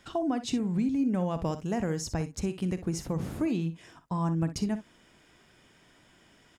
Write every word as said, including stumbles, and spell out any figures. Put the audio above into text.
how much you really know about letters by taking the quiz for free on Martina